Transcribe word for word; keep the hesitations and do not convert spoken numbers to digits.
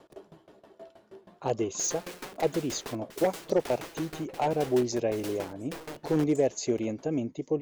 Ad essa aderiscono quattro partiti arabo-israeliani con diversi orientamenti politici.